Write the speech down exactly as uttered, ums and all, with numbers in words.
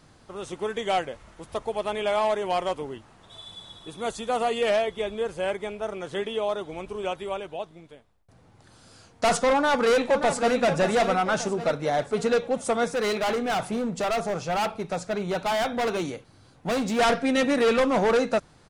तो security guard है, उस तक को पता नहीं लगा और ये वारदात हो गई। इसमें सीधा सा ये है कि अजमेर शहर के अंदर नशेड़ी और घुमंतरू जाति वाले बहुत घूमते हैं। तस्करों ने अब रेल को तस्करी का जरिया बनाना शुरू कर दिया है। पिछले कुछ समय से रेलगाड़ी में अफीम, चरस और शराब की तस्करी यकायक बढ़ गई है। वहीं जीआरपी ने भी रेलों में हो रही